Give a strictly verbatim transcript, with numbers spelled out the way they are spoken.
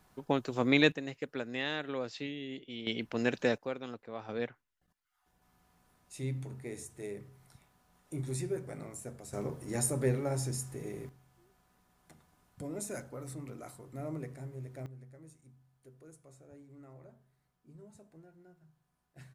Tú con tu familia tenés que planearlo así y, y ponerte de acuerdo en lo que vas a ver. Sí, porque este, inclusive, bueno, no se ha pasado, y hasta verlas, este, ponerse de acuerdo es un relajo, nada más le cambias, le cambias, le cambias, y te puedes pasar ahí una hora y no vas a poner nada.